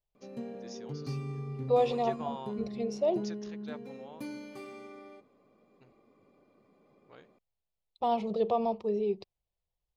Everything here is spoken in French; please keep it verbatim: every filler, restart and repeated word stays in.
des séances aussi. Ouais, généralement, okay, ben, on crée une seule. C'est très clair pour moi. Ouais. Enfin, je voudrais pas m'imposer et tout.